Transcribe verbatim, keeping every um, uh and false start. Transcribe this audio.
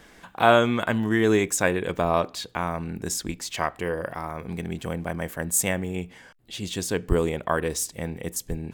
Um, I'm really excited about um, this week's chapter. Um, I'm going to be joined by my friend Sammy. She's just a brilliant artist, and it's been